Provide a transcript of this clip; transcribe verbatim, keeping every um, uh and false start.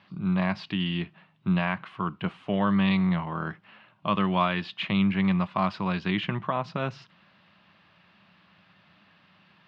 nasty knack for deforming or otherwise changing in the fossilization process.